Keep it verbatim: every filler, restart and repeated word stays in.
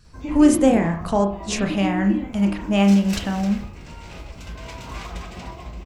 "Who is there?" called Treherne in a commanding tone.